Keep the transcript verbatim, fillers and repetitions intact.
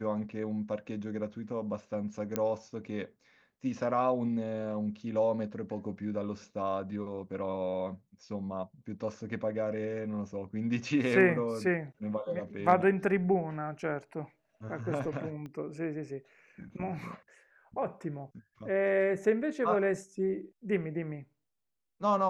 anche un parcheggio gratuito abbastanza grosso che sì, sarà un, eh, un chilometro e poco più dallo stadio, però insomma, piuttosto che pagare, non lo so, quindici Sì, euro sì, ne vale la Mi- vado pena. in tribuna, certo, a questo punto. Sì, sì, sì. Mo- Ottimo. Infatti. Eh, se invece Ah, volessi... Dimmi, dimmi. no, no,